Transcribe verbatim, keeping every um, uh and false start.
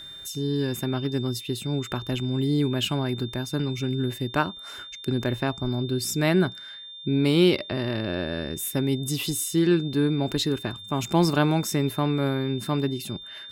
Si ça m'arrive d'être dans des situations où je partage mon lit ou ma chambre avec d'autres personnes, donc je ne le fais pas. Je peux ne pas le faire pendant deux semaines, mais euh, ça m'est difficile de m'empêcher de le faire. Enfin, je pense vraiment que c'est une forme, une forme d'addiction.